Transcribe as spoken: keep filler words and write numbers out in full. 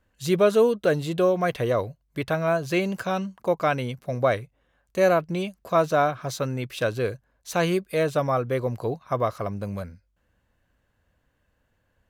जिबाजौ दाइनजिद' मायथाइयाव, बिथाङा जैन खान ककानि फंबाय हेरातनि ख्वाजा हासननि फिसाजो साहिब-ए-जमाल बेगमखौ हाबा खालामदोंमोन।